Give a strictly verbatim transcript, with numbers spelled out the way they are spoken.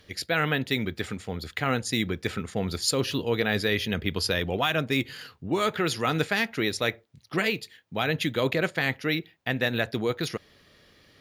experimenting with different forms of currency, with different forms of social organization. And people say, well, why don't the workers run the factory? It's like, great. Why don't you go get a factory and then let the workers run?